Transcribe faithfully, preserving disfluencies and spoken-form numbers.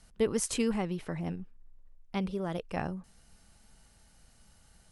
It was too heavy for him, and he let it go.